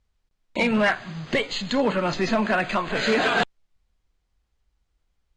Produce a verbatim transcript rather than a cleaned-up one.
Even that bitch daughter must be some kind of comfort to you.